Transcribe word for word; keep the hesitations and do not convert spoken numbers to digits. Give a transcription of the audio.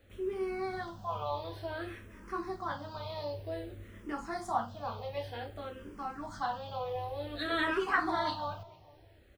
พี่แม่ขอร้องนะคะทำให้ก่อนได้ไหมอ่ะก็เดี๋ยวค่อยสอนทีหลังได้ไหมคะตอนตอนลูกค้าน้อยๆแล้วว่าพี่ทำให้